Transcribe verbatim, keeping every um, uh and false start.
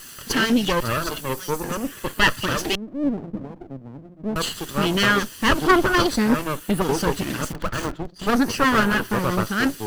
time you go that place. Okay, now, have confirmation is also chance. Wasn't sure on that for a long time.